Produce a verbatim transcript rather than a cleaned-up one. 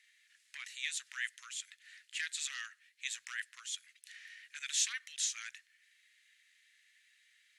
But he is a brave person. Chances are he's a brave person. And the disciples said,